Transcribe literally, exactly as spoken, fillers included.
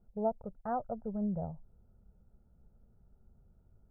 Luck looked out of the window.